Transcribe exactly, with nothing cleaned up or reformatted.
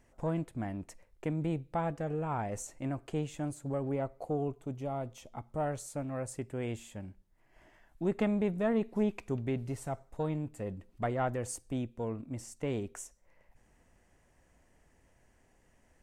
Appointment can be bad allies in occasions where we are called to judge a person or a situation. We can be very quick to be disappointed by others people's mistakes.